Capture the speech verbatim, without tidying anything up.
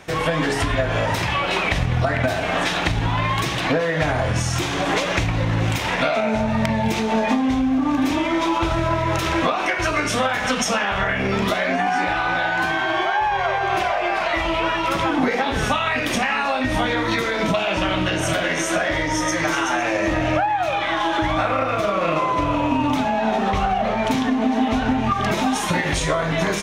Fingers together, like that. Very nice. Uh, welcome to the Tractor Tavern, ladies and gentlemen. We have fine talent for your viewing pleasure on this very stage tonight. Uh, Straight joint.